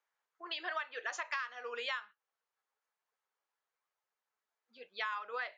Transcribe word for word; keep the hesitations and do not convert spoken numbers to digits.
พรุ่งนี้เป็นวันหยุดราชการเธอรู้หรือยังหยุดยาวด้วย